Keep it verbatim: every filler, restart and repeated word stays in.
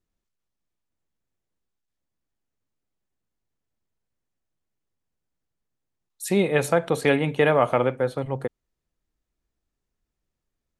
Sí, exacto. Si alguien quiere bajar de peso es lo que